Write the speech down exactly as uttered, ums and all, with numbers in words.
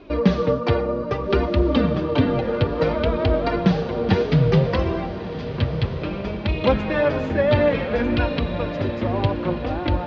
What's there to say? There's nothing much to talk about.